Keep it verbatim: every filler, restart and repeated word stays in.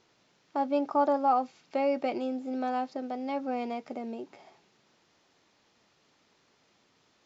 I've been called a lot of very bad names in my lifetime, but never an academic.